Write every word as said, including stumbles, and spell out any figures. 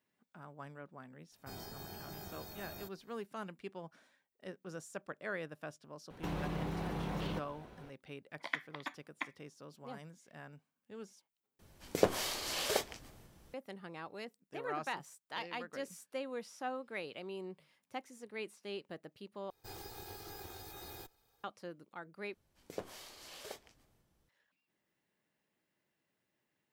uh, Wine Road Wineries from Sonoma County. So yeah, it was really fun, and people. It was a separate area of the festival, so people got the intention to go, and they paid extra for those tickets to taste those wines, yeah. and it was. With and hung out with, they, they were, were awesome. the best. They I, I just, they were so great. I mean, Texas is a great state, but the people out to our great.